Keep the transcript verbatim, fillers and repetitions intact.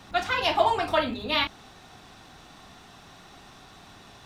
ก็ใช่ไงเพราะมึงเป็นคนอย่างนี้ไง